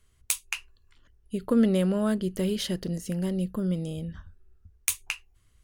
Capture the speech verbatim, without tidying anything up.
ikumi n'emwe wagitaho ishatu nizingana ikumi n'ina.